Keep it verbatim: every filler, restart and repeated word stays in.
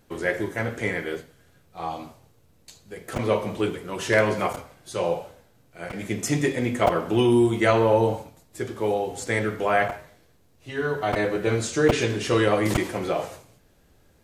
exactly what kind of paint it is. Um, it comes out completely, no shadows, nothing. So, uh, and you can tint it any color, blue, yellow, typical standard black. Here I have a demonstration to show you how easy it comes out.